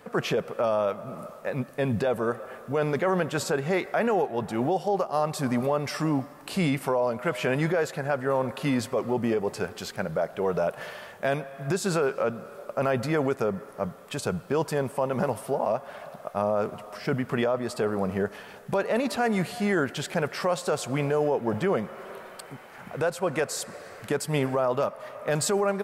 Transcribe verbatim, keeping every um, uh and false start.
Microchip uh, endeavor, when the government just said, hey, I know what we'll do. We'll hold on to the one true key for all encryption, and you guys can have your own keys, but we'll be able to just kind of backdoor that. And this is a, a, an idea with a, a, just a built-in fundamental flaw. Uh, should be pretty obvious to everyone here. But anytime you hear just kind of trust us, we know what we're doing, that's what gets, gets me riled up. And so what I'm